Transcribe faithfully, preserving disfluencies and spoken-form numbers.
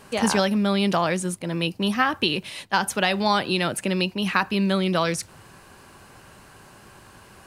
Because yeah. you're like, a million dollars is going to make me happy. That's what I want. You know, it's going to make me happy. A million dollars